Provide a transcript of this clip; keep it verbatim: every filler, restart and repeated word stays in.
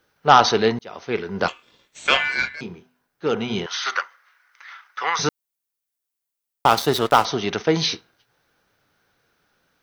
纳税人、缴费人的秘密、个人隐私等。同时，大税收大数据的分析。